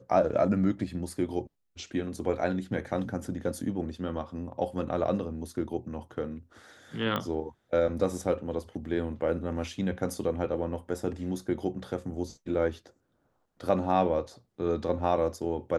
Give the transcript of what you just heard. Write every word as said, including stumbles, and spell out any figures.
alle möglichen Muskelgruppen spielen und sobald eine nicht mehr kann, kannst du die ganze Übung nicht mehr machen, auch wenn alle anderen Muskelgruppen noch können. Ja. So, ähm, das ist halt immer das Problem. Und bei einer Maschine kannst du dann halt aber noch besser die Muskelgruppen treffen, wo es vielleicht dran habert, äh, dran hadert. So bei